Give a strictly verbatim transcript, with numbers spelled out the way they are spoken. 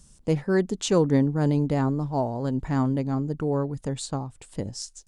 They heard the children running down the hall and pounding on the door with their soft fists.